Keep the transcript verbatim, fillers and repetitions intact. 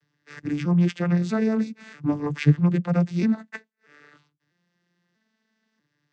Když ho měšťané zajali, mohlo všechno vypadat jinak.